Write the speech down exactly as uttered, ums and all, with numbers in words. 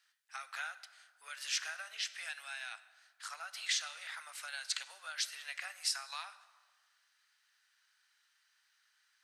هاوکات وەرزشکارانیش پێیان وایە خەڵاتی شاوەی حەمەفەرەج کە بۆ باشترینەکانی ساڵە